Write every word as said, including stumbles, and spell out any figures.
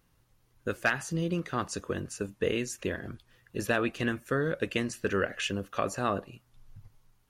The fascinating consequence of Bayes' theorem is that we can infer against the direction of causality.